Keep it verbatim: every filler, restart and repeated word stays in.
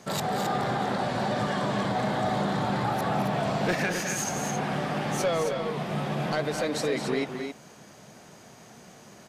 So, I've essentially agreed